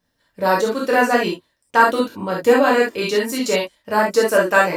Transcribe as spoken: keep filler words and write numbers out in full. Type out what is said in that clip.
राजपुत्रा जाली तातूंत मध्य भारत एजन्सीचें राज्य चलतालें.